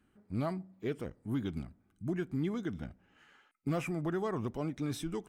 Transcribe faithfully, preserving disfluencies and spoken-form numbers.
Нам это выгодно. Будет невыгодно. Нашему боливару дополнительный седок